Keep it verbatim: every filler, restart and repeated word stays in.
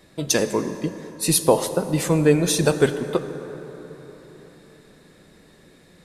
I già evoluti si sposta diffondendosi dappertutto.